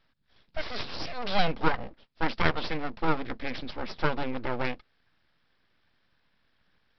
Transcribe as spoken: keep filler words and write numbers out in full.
This is hugely important for establishing rapport with your patients who are struggling with their weight.